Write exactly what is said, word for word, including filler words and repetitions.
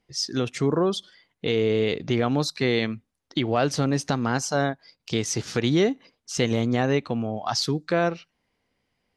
s- los churros, eh, digamos que igual son esta masa que se fríe, se le añade como azúcar